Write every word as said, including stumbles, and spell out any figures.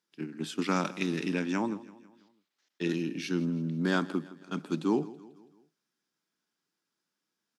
le, le soja et, et la viande. Et je mets un peu, un peu d'eau.